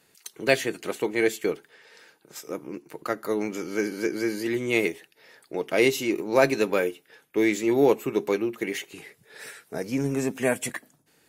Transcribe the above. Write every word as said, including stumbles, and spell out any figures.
Дальше этот росток не растет, как он зеленеет. Вот. А если влаги добавить, то из него отсюда пойдут корешки. Один экземплярчик.